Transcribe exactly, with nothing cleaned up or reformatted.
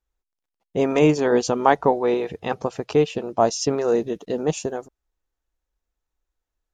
A maser is a microwave amplification by simulated emission of radio waves.